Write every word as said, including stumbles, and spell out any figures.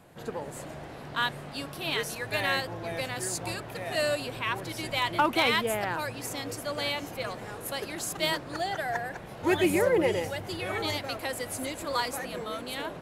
vegetables. Um, you can't. You're gonna you're gonna scoop the poo. You have to do that, and okay, that's yeah. the part you send to the landfill. But your spent litter with the urine in it. With the urine in it, because it's neutralized the ammonia.